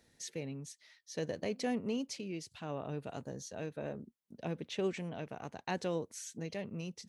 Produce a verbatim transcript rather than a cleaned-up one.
feelings so that they don't need to use power over others, over over children, over other adults. They don't need to